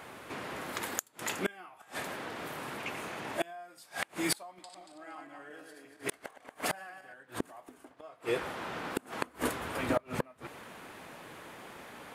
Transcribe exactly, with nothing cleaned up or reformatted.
Now, as you saw me going around, there is a tag there. Just drop it in the bucket.